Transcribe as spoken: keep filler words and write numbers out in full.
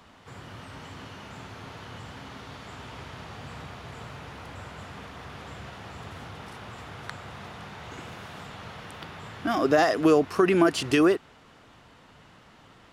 No, that will pretty much do it.